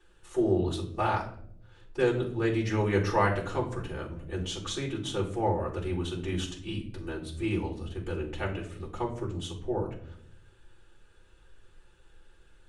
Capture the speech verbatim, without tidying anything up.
Fool as a bat. Then Lady Julia tried to comfort him, and succeeded so far that he was induced to eat the men's veal that had been intended for the comfort and support